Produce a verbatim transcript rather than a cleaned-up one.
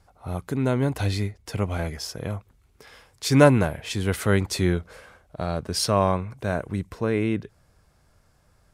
어, 끝나면 다시 들어봐야겠어요. 지난날, she's referring to uh, the song that we played